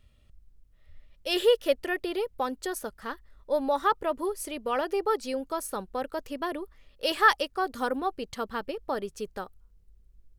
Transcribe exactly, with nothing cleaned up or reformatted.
ଏହି କ୍ଷେତ୍ରଟିରେ ପଞ୍ଚସଖା ଓ ମହାପ୍ରଭୁ ଶ୍ରୀବଳଦେବଜୀଉଙ୍କ ସମ୍ପର୍କ ଥିବାରୁ ଏହା ଏକ ଧର୍ମପୀଠ ଭାବେ ପରିଚିତ ।